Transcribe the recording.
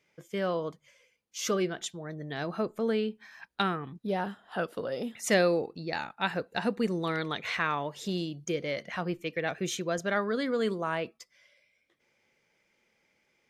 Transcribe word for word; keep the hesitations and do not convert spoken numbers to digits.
the field, she'll be much more in the know, hopefully. Um, yeah, hopefully. So yeah, I hope, I hope we learn like how he did it, how he figured out who she was. But I really, really liked